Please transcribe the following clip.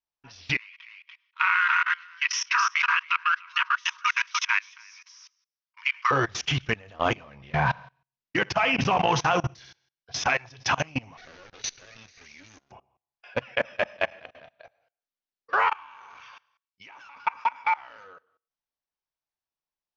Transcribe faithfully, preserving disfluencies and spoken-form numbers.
Birds keeping an eye on ya. Your time's almost out. Signs of time. It's time for you.